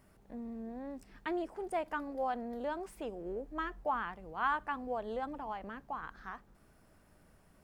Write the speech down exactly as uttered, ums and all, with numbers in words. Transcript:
อืมอันนี้คุณเจกังวลเรื่องสิวมากกว่าหรือว่ากังวลเรื่องรอยมากกว่าคะ